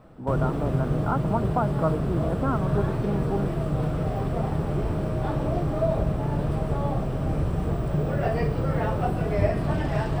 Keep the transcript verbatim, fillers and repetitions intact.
Voidaan mennä, niin aika moni paikka oli kiinni. Ja sehän on tietysti niin kuin...